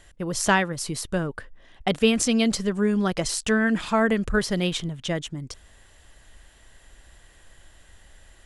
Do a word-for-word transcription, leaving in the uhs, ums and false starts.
It was Cyrus who spoke, advancing into the room like a stern, hard impersonation of judgment.